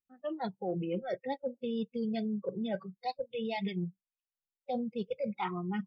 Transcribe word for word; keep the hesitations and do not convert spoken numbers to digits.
Nó rất là phổ biến ở các công ty tư nhân cũng như là các công ty gia đình. Trông thì cái tình cảm mà